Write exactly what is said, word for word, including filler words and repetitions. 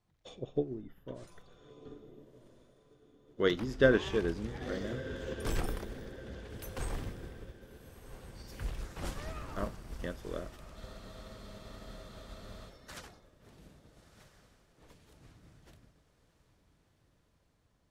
Holy fuck. Wait, he's dead as shit, isn't he? Right now? Oh, cancel that.